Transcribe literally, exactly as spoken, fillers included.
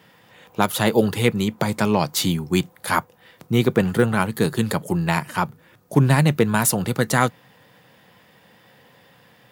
รับใช้องค์เทพนี้ไปตลอดชีวิตครับนี่ก็เป็นเรื่องราวที่เกิดขึ้นกับคุณณะครับคุณณะเนี่ยเป็นม้าทรงเทพเจ้า